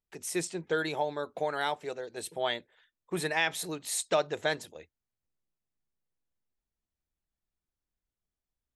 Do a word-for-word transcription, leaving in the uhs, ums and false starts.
consistent thirty homer corner outfielder at this point, who's an absolute stud defensively.